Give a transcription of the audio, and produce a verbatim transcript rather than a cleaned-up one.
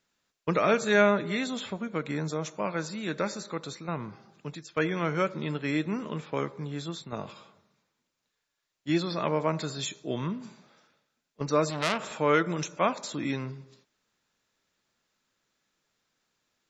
Und als er Jesus vorübergehen sah, sprach er, siehe, das ist Gottes Lamm. Und die zwei Jünger hörten ihn reden und folgten Jesus nach. Jesus aber wandte sich um und sah sie nachfolgen und sprach zu ihnen,